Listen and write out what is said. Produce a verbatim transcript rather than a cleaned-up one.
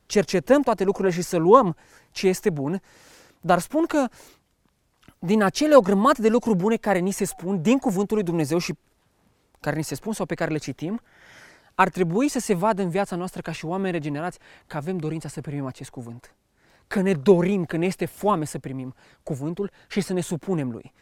cercetăm toate lucrurile și să luăm ce este bun, dar spun că din acele o grămadă de lucruri bune care ni se spun din cuvântul lui Dumnezeu și care ni se spun sau pe care le citim, ar trebui să se vadă în viața noastră ca și oameni regenerați că avem dorința să primim acest cuvânt. Că ne dorim, că ne este foame să primim cuvântul și să ne supunem lui.